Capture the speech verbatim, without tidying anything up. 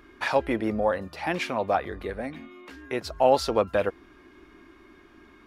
help you be more intentional about your giving, it's also a better